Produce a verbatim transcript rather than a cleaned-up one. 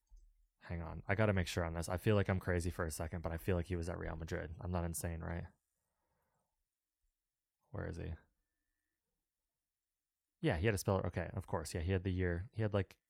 Hang on. I got to make sure on this. I feel like I'm crazy for a second, but I feel like he was at Real Madrid. I'm not insane, right? Where is he? Yeah, he had to spell it. Okay, of course. Yeah, he had the year. He had like